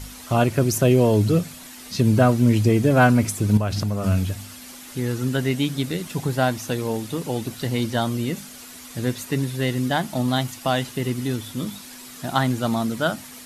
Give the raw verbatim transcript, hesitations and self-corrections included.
Harika bir sayı oldu. Şimdiden bu müjdeyi de vermek istedim başlamadan önce. Yağız'ın da dediği gibi çok özel bir sayı oldu. Oldukça heyecanlıyız. Web sitemiz üzerinden online sipariş verebiliyorsunuz. Aynı zamanda da